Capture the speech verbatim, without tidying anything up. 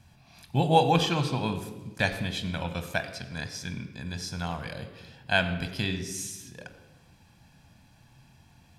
What, what what's your sort of definition of effectiveness in, in this scenario? Um, because